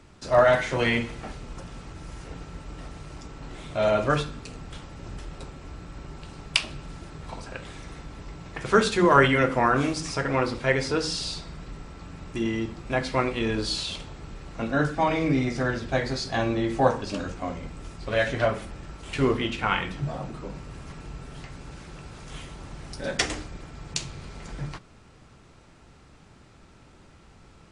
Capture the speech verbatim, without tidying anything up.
are actually uh, the first. The first two are unicorns. The second one is a Pegasus. The next one is an Earth pony. The third is a Pegasus, and the fourth is an Earth pony. So they actually have two of each kind. Oh, cool. Okay.